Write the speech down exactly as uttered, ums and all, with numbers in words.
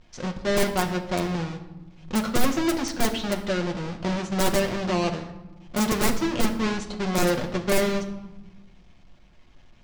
employed by her family, enclosing a description of Dermody and his mother and daughter, and directing inquiries to be made at the various